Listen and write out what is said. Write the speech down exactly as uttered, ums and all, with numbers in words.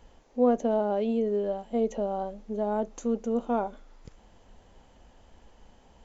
What is it there to do here?